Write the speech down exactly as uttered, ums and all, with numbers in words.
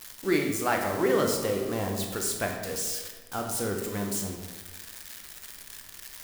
Reads like a real estate man's prospectus, observed Remsen.